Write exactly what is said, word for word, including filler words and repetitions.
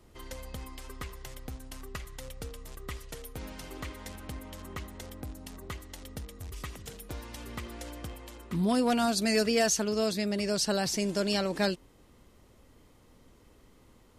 Muy buenos mediodías, saludos, bienvenidos a la sintonía local.